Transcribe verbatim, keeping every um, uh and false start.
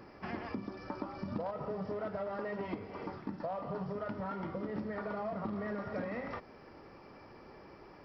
बहुत खूबसूरत हवाले जी, बहुत खूबसूरत हम, तो इसमें अगर और हम मेहनत करें